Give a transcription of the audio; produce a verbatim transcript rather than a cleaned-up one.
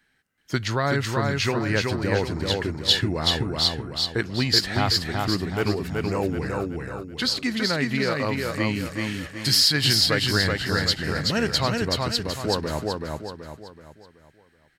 The drive, the drive from Joliet, from Joliet to Delton took two hours, two hours, at least half of it through the middle of nowhere. nowhere. Just to give you an idea of the, the decisions by grandparents, I might have talked about this before about